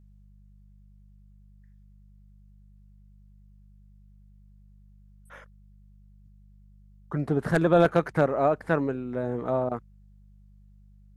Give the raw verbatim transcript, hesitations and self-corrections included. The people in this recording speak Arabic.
كنت بتخلي بالك اكتر اه اكتر من ال- اه